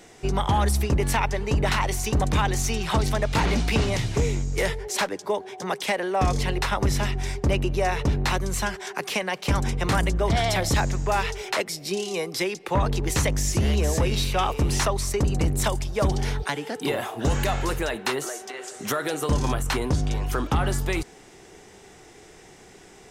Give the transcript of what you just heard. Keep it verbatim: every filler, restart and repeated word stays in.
My artist feed the top and lead the hottest seat. My policy, always find a pot and pen. Yeah, 사백곡 in my catalog. Charlie 파회사 내게 야 받은 상 I cannot count and mind to go. 잘 살펴봐 X G and J Park keep it sexy and way sharp from Seoul City to Tokyo. Arigato. Yeah, woke up looking like this. Dragons all over my skin from outer space.